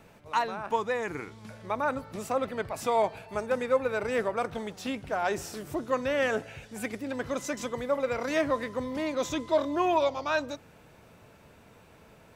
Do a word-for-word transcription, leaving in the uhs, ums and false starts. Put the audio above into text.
al poder. Mamá, no, no sabes lo que me pasó. Mandé a mi doble de riesgo a hablar con mi chica y se fue con él. Dice que tiene mejor sexo con mi doble de riesgo que conmigo. Soy cornudo, mamá.